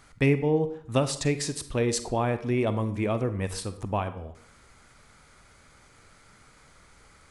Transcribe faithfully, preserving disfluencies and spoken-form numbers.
Babel thus takes its place quietly among the other myths of the Bible.